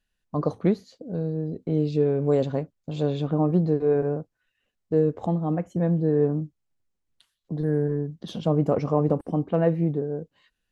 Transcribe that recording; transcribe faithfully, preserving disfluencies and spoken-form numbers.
encore plus, euh, et je voyagerai. Je- J'aurais envie de, de prendre un maximum de, de j'ai envie d'en- j'aurais envie d'en prendre plein la vue, de